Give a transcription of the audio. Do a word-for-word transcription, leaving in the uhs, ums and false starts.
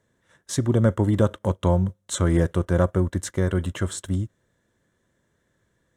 si budeme povídat o tom, co je to terapeutické rodičovství,